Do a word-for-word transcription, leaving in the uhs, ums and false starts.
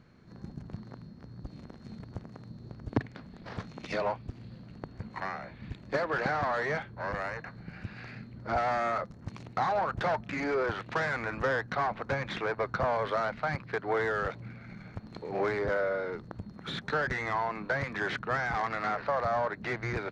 Hello. Hi. Everett, how are you? All right. Uh, I want to talk to you as a friend and very confidentially because I think that we're we uh, skirting on dangerous ground, and I thought I ought to give you the